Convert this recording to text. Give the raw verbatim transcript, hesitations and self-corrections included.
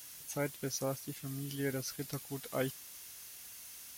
Zu dieser Zeit besaß die Familie das Rittergut Eichendorff.